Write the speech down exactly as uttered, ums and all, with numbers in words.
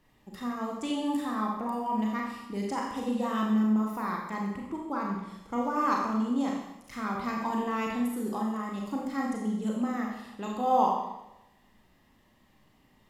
ข่าวจริงข่าวปลอมนะคะเดี๋ยวจะพยายามนำมาฝากกันทุกๆวันเพราะว่าตอนนี้เนี่ยข่าวทางออนไลน์ทางสื่อออนไลน์เนี่ยค่อนข้างจะมีเยอะมากแล้วก็